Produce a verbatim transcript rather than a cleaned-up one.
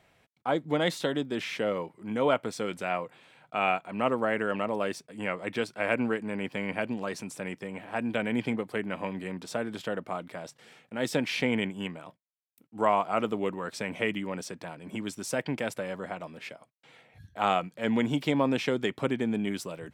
I when I started this show, no episodes out. Uh, I'm not a writer. I'm not a lic- You know, I just I hadn't written anything, hadn't licensed anything, hadn't done anything but played in a home game. Decided to start a podcast, and I sent Shane an email, raw out of the woodwork, saying, "Hey, do you want to sit down?" And he was the second guest I ever had on the show. Um, and when he came on the show, they put it in the newsletter.